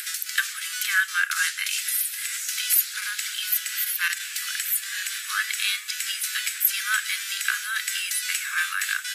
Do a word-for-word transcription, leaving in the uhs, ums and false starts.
I'm putting down my eye base. This product is fabulous. One end is a concealer and the other is a highlighter.